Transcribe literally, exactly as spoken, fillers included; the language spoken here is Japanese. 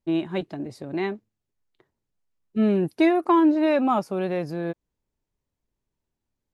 に入ったんですよね。うん、っていう感じで、まあ、それでず